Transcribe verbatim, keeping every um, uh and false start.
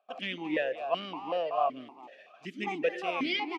जितने भी बच्चे